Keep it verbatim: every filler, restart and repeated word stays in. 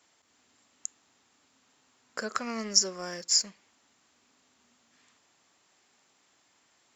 как она называется